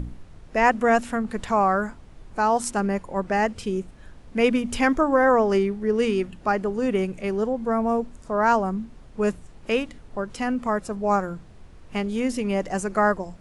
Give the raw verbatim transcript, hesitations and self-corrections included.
Bad breath from catarrh, foul stomach, or bad teeth may be temporarily relieved by diluting a little bromochloralum with eight or ten parts of water and using it as a gargle.